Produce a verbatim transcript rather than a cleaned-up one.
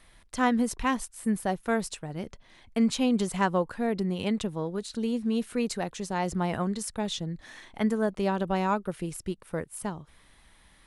Time has passed since I first read it, and changes have occurred in the interval which leave me free to exercise my own discretion and to let the autobiography speak for itself.